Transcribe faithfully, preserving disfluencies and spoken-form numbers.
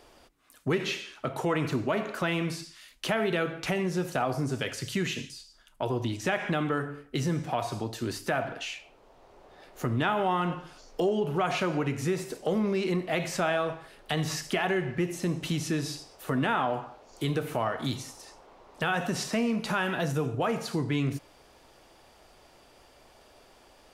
which, according to White claims, carried out tens of thousands of executions, although the exact number is impossible to establish. From now on, Old Russia would exist only in exile and scattered bits and pieces, for now, in the Far East. Now, at the same time as the Whites were being